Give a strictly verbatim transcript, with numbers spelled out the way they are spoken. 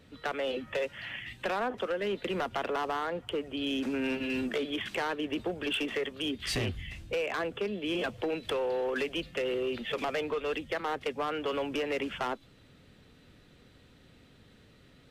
Tra l'altro lei prima parlava anche di mh, degli scavi di pubblici servizi, sì. E anche lì appunto le ditte insomma vengono richiamate quando non viene rifatto